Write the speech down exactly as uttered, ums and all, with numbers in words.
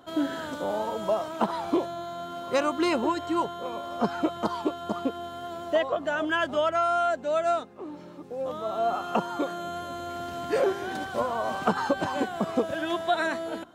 એ રૂપલી હું થયું? દેખો ગામના દોડો દોડો. રૂપા